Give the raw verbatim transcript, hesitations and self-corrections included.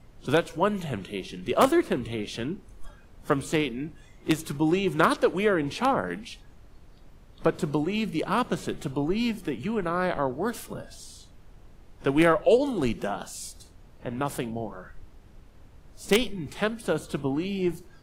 So that's one temptation. The other temptation from Satan is to believe not that we are in charge, but to believe the opposite, to believe that you and I are worthless, that we are only dust and nothing more. Satan tempts us to believe